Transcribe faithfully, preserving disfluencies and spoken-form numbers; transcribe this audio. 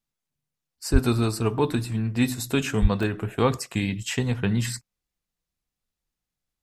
Следует разработать и внедрить устойчивые модели профилактики и лечения хронических